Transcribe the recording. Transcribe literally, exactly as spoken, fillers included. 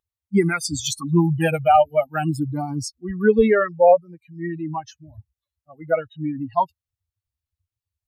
E M S is just a little bit about what REMSA does. We really are involved in the community much more. Uh, we got our community health